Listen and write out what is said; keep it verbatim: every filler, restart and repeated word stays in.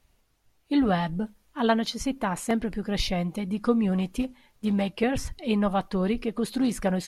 Il web ha la necessità sempre più crescente di community di makers e innovatori che costruiscano i